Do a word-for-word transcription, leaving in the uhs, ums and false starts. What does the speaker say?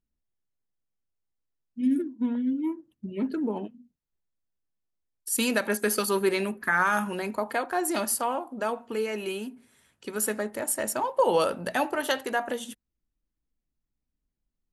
Uhum, muito bom. Sim, dá para as pessoas ouvirem no carro, né? Em qualquer ocasião. É só dar o play ali que você vai ter acesso. É uma boa. É um projeto que dá para